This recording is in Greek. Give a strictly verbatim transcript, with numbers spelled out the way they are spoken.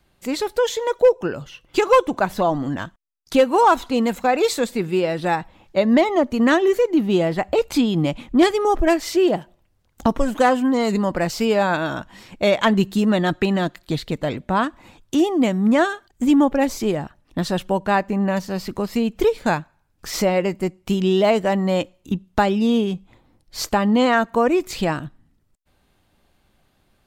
αυτός είναι κούκλος. Κι εγώ του καθόμουνα. Κι εγώ αυτήν ευχαρίστως τη βίαζα. Εμένα την άλλη δεν τη βίαζα. Έτσι είναι. Μια δημοπρασία. Όπως βγάζουν δημοπρασία ε, αντικείμενα, πίνακες κτλ. Είναι μια δημοπρασία. Να σας πω κάτι να σας σηκωθεί η τρίχα. Ξέρετε τι λέγανε οι παλιοί στα νέα κορίτσια?